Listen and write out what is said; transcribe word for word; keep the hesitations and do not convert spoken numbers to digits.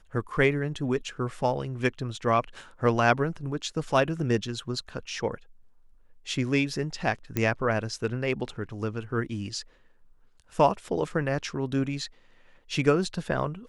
her crater into which her falling victims dropped, her labyrinth in which the flight of the midges was cut short. She leaves intact the apparatus that enabled her to live at her ease. Thoughtful of her natural duties, she goes to found